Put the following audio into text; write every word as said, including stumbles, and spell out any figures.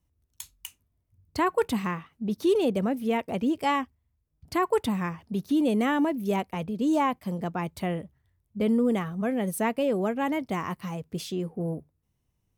Takutaha biki ne da mabiya ɗariƙa Takutaha biki ne na mabiya ƙadiriyya kan gabatar don nuna murnar zagayowar ranar da aka haifi shehu.